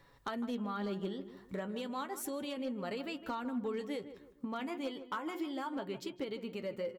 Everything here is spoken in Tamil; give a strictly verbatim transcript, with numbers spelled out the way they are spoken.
அந்தி மாலையில் ரம்யமான சூரியனின் மறைவை காணும் பொழுது மனதில் அளவில்லா மகிழ்ச்சி பெருகுகிறது.